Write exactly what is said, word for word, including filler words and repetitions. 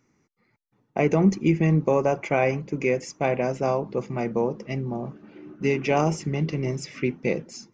I don't even bother trying to get spiders out of my boat anymore, they're just maintenance-free pets.